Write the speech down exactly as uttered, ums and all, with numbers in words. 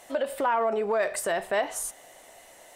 A bit of flour on your work surface.